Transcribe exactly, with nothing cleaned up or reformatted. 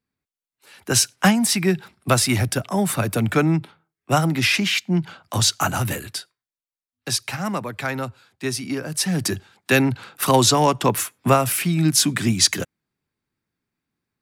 Das Einzige, was sie hätte aufheitern können, waren Geschichten aus aller Welt. Es kam aber keiner, der sie ihr erzählte, denn Frau Sauertopf war viel zu griesgrämig.